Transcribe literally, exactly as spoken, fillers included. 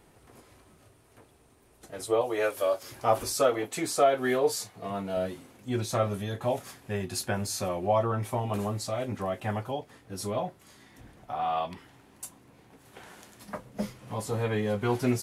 As well, we have uh, off the side. We have two side reels on uh, either side of the vehicle. They dispense uh, water and foam on one side and dry chemical as well. Um, also have a uh, built-in